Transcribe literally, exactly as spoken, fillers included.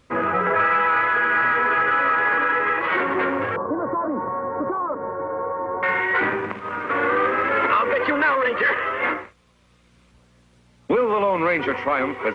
I'll bet you now, Ranger. Will the Lone Ranger triumph as